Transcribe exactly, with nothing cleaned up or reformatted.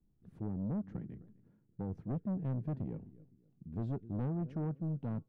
For more training, both written and video, visit larry jordan dot